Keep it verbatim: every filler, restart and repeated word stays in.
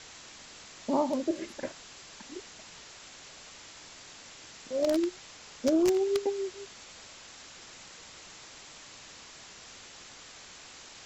あ、本当ですか。えー、えー